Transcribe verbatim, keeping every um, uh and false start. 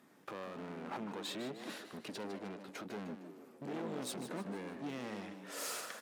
비판을 한 것이 기자회견의 또 주된 내용이었습니까? 네. 예.